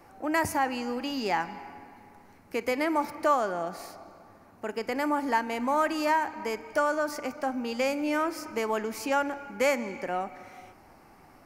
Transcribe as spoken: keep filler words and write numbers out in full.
una sabiduría que tenemos todos, porque tenemos la memoria de todos estos milenios de evolución dentro.